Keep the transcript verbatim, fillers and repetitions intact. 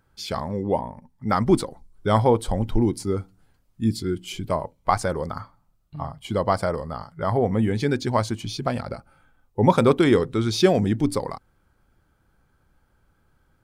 想往南部走，然后从图鲁兹一直去到巴塞罗那啊，去到巴塞罗那。然后我们原先的计划是去西班牙的，我们很多队友都是先我们一步走了。